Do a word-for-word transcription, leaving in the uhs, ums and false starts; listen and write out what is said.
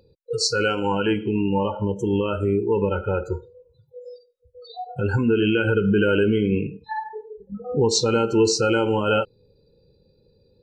السلام عليكم ورحمة الله وبركاته. الحمد لله رب العالمين والصلاة والسلام على